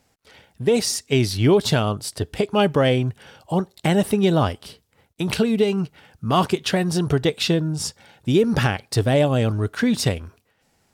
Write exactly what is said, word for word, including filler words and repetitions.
This is your chance to pick my brain on anything you like, including market trends and predictions, the impact of A I on recruiting,